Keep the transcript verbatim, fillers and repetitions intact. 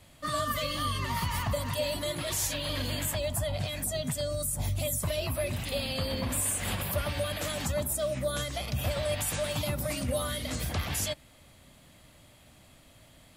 The gaming machine, he's here to introduce his favorite games. From one hundred to one, he'll explain every one.